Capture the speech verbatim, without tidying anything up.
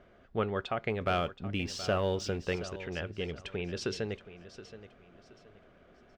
when we're talking about these cells and things that you're navigating between, this is an